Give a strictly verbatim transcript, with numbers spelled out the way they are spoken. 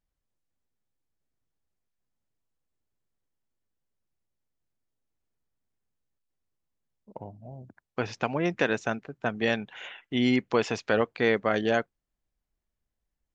Oh, pues está muy interesante también y pues espero que vaya